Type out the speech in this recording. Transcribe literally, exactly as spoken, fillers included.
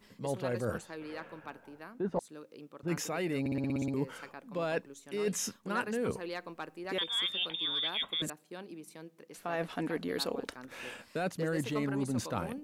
multiverse. This is exciting, but it's not new. five hundred years old. That's Mary Jane Rubenstein,